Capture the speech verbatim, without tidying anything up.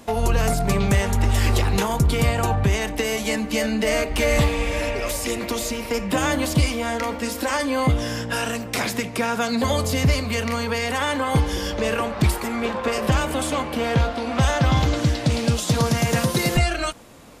Es mi mente, ya no quiero verte y entiende que lo siento si te daño, es que ya no te extraño. Arrancaste cada noche de invierno y verano, me rompiste en mil pedazos, no quiero tu mano.